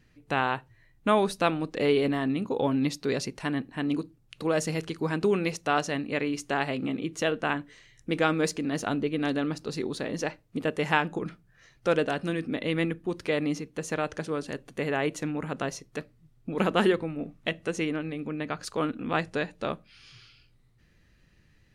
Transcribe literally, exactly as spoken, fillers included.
yrittää nousta, mutta ei enää niin kuin onnistu. Ja sitten hän, hän niin kuin tulee se hetki, kun hän tunnistaa sen ja riistää hengen itseltään, mikä on myöskin näissä antiikin näytelmässä tosi usein se, mitä tehdään, kun todetaan, että no nyt me ei mennyt putkeen, niin sitten se ratkaisu on se, että tehdään itsemurha tai sitten murhataan joku muu. Että siinä on niin kuin ne kaksi vaihtoehtoa.